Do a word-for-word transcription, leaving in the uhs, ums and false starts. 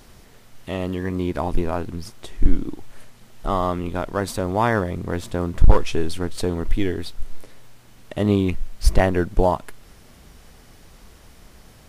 and you're going to need all these items too. Um, you got redstone wiring, redstone torches, redstone repeaters, any standard block.